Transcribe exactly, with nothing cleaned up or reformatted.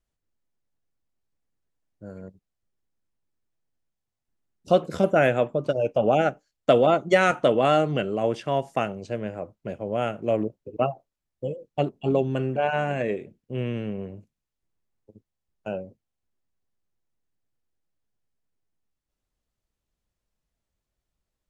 อ่า เข้าเข้าใจครับเข้าใจแต่ว่าแต่ว่ายากแต่ว่าเหมือนเราชอบฟังใช่ไหมครับหมายความว่าเรารู้สึกว่าเฮ้ยอาอารมณ์มันได้อืมเออ